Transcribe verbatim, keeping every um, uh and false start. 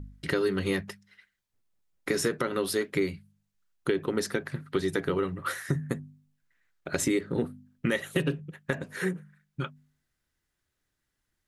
complicado, imagínate. Que sepan, no sé, que, que comes caca, pues sí está cabrón, ¿no? Así, uh,